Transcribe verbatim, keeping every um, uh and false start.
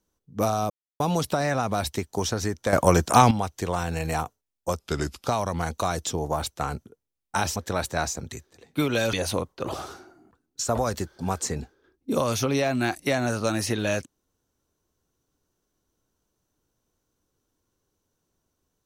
Mä muistan elävästi, kun sä sitten olit ammattilainen ja ottelit Kauramäen Kaitsua vastaan ammattilaisten S M-titteli. Kyllä, jos ottelu. Sä voitit matsin. Joo, se oli jännä, jännä tota, niin silleen, että